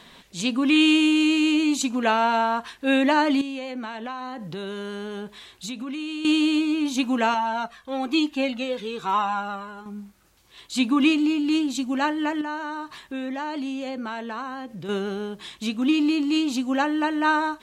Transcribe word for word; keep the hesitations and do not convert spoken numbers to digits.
Gigouli, gigoula, Eulalie est malade. Gigouli, gigoula, on dit qu'elle guérira. Gigouli, lili, gigoula, la la, Eulalie est malade. Gigouli, lili, gigoula, la la.